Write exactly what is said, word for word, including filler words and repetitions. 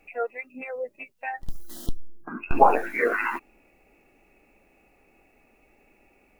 children here with you, sir? One is here.